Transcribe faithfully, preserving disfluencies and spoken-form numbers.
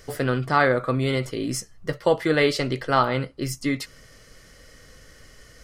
In Ontario communities, the population decline is due to